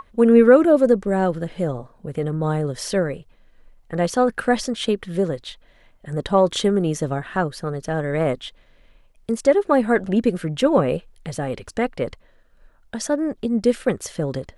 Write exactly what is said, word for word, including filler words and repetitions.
When we rode over the brow of the hill within a mile of Surrey, and I saw the crescent-shaped village and the tall chimneys of our house on its outer edge, instead of my heart leaping for joy, as I had expected, a sudden indifference filled it.